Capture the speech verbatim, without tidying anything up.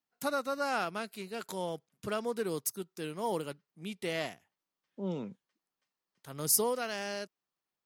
ただただマキがこうプラモデルを作ってるのを俺が見て、うん、楽しそうだね